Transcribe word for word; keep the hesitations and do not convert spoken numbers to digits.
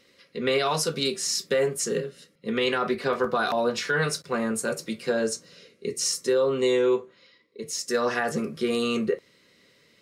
It may also be expensive. It may not be covered by all insurance plans. That's because it's still new. It still hasn't gained